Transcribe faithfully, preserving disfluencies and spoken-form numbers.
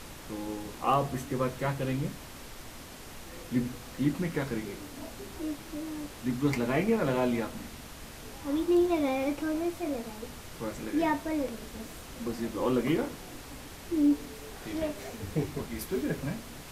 तो आप इसके बाद क्या करेंगे? लिप लिप में क्या करेंगे? लिप ग्लॉस लगाएंगे ना? लगा लिया आपने? अभी नहीं लगाया, थोड़ा सा लगाएंगे। थोड़ा सा लगेगा, यहाँ पर लगेगा बस। ये और लगेगा? ठीक है, इस पे भी रखना है।